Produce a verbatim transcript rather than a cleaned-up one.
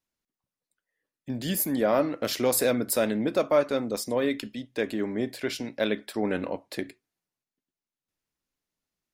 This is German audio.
In diesen Jahren erschloss er mit seinen Mitarbeitern das neue Gebiet der geometrischen Elektronenoptik.